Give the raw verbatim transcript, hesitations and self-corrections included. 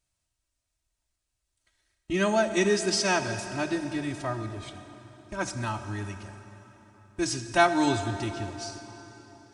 You know what? It is the Sabbath, and I didn't get any firewood yesterday. God's not really good. This is, that rule is ridiculous.